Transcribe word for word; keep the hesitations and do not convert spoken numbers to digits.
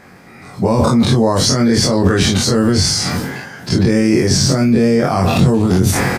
Welcome to our Sunday celebration service. Today is Sunday, October the